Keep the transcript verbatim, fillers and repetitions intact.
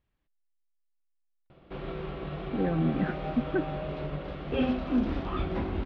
Dios mío.